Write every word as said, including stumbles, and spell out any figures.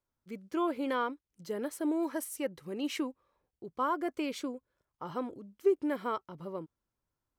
विद्रोहिणां जनसमूहस्य ध्वनिषु उपागतेषु अहम् उद्विग्नः अभवम्।